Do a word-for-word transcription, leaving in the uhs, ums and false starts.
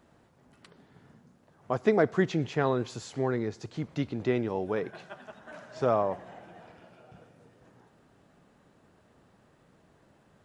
Well, I think my preaching challenge this morning is to keep Deacon Daniel awake. So...